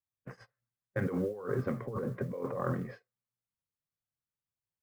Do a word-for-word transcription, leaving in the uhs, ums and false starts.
And the war is important to both armies.